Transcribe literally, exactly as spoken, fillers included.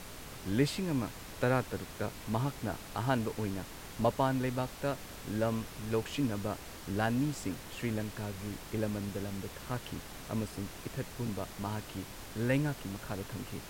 ꯂꯤꯁꯤꯡ ꯑꯃ ꯇꯔꯥꯇꯔꯨꯛꯇ ꯃꯍꯥꯛꯅ ꯑꯍꯥꯟꯕ ꯑꯣꯏꯅ ꯃꯄꯥꯟ ꯂꯩꯕꯥꯛꯇ ꯂꯝ ꯂꯧꯁꯤꯟꯅꯕ ꯂꯥꯟꯃꯤꯁꯤꯡ ꯁ꯭ꯔꯤꯂꯪꯀꯥꯒꯤ ꯏꯂꯥꯃꯟꯗꯂꯝꯗ ꯊꯥꯈꯤ ꯑꯃꯁꯨꯡ ꯏꯊꯠ ꯄꯨꯝꯕ ꯃꯍꯥꯛꯀꯤ ꯂꯩꯉꯥꯛꯀꯤ ꯃꯈꯥꯗ ꯊꯝꯈꯤ꯫